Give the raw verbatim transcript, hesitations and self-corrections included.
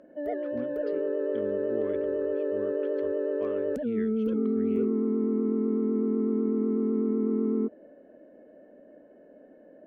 Twenty embroiderers worked for five years to create